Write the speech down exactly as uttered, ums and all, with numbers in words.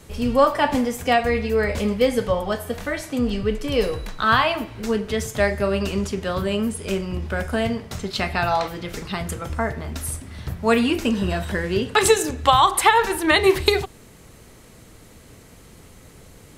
If you woke up and discovered you were invisible, what's the first thing you would do? I would just start going into buildings in Brooklyn to check out all the different kinds of apartments. What are you thinking of, Kirby? I just ball tap as many people